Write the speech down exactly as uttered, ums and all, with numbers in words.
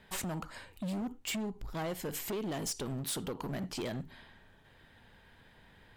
Hoffnung, YouTube-reife Fehlleistungen zu dokumentieren.